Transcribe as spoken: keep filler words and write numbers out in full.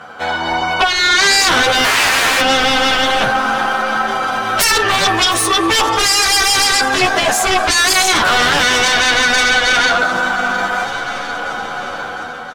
Eu não vou suportar que desce.